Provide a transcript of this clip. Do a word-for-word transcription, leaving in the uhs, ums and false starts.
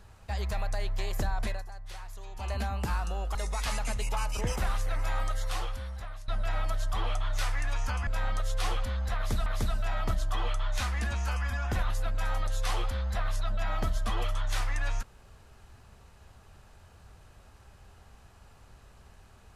Kaya kamatay kesa pera at braso, wala ng amo, kadawa ka na kadikwatro. Lakas lang ka, let's do it. Lakas lang ka, let's do it. Sabi na, sabi na, let's do it. Lakas lang, lakas lang ka, let's do it. Sabi na, sabi na, lakas lang ka, let's do it. Lakas lang ka, let's do it. Sabi na,